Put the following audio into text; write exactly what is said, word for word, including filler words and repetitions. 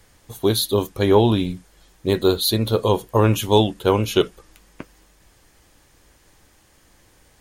West of Paoli, near the center of Orangeville Township.